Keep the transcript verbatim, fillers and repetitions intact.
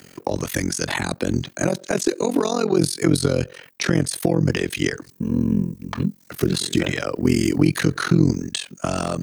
all the things that happened. And I'd say overall, it was it was a transformative year mm-hmm. for the studio. We we cocooned um,